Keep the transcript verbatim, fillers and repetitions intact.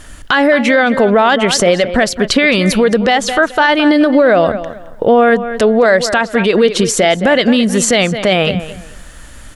I heard your Uncle Roger say that Presbyterians were the best for fighting in the world. Or the worst, I forget which he said, but it means the same thing.